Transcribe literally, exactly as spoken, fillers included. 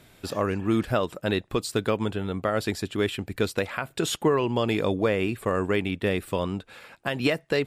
are in rude health, and it puts the government in an embarrassing situation because they have to squirrel money away for a rainy day fund, and yet they